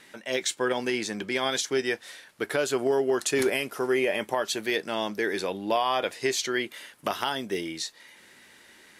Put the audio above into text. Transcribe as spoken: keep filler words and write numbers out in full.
an expert on these, and to be honest with you, because of World War Two and Korea and parts of Vietnam, there is a lot of history behind these.